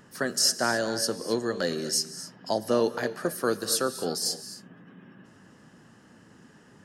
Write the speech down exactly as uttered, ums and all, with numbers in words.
different styles of overlays, although I prefer the circles.